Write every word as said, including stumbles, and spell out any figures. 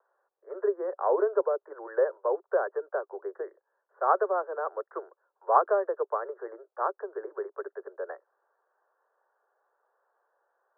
இன்றைய அவுரங்காபாத்தில் உள்ள பௌத்த அஜந்தா குகைகள் சாதவாகனா மற்றும் வாகாடக பாணிகளின் தாக்கங்களை வெளிப்படுத்துகின்றன.